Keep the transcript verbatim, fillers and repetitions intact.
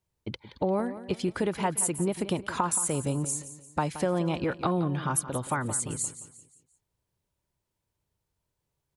or if you could have had significant cost savings by filling at your own hospital pharmacies.